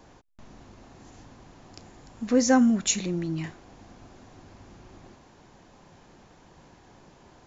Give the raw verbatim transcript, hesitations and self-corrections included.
вы замучили меня